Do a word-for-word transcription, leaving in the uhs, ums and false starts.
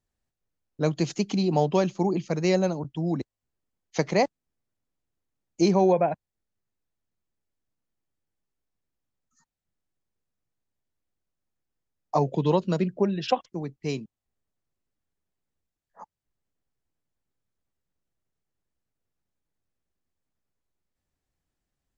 لو تفتكري موضوع الفروق الفرديه اللي انا قلته لك، فاكراه؟ ايه هو بقى؟ او قدرات ما بين كل شخص والتاني.